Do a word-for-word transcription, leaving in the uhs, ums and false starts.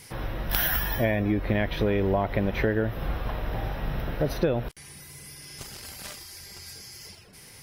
and you can actually lock in the trigger, but still.